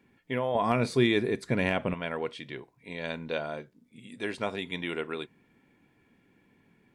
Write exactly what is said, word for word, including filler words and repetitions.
You know, honestly, it, it's going to happen no matter what you do. And uh, there's nothing you can do to really